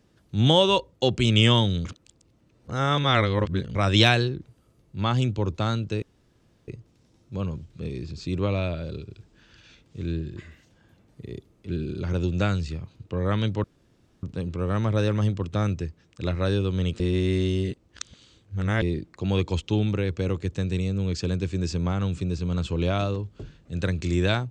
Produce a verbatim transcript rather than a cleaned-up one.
Modo opinión. Ah, radial, más importante. Bueno, eh, sirva la, el, el, el, la redundancia. Programa importante. El programa radial más importante de la radio dominicana. Eh, como de costumbre, espero que estén teniendo un excelente fin de semana, un fin de semana soleado, en tranquilidad.